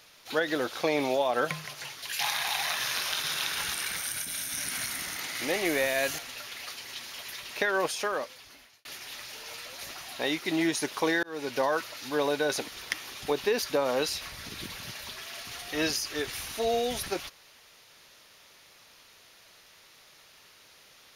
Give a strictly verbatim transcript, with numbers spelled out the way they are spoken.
regular clean water. And then you add Karo syrup. Now you can use the clear or the dark, really doesn't. What this does is it fools the